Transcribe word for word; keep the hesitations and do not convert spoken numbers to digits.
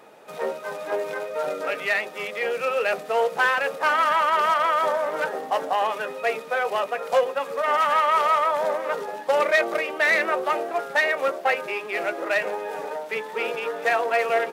When Yankee Doodle left old Pattertown, upon his face there was a coat of brown. For every man of Uncle Sam was fighting in a trench. Between each shell they learned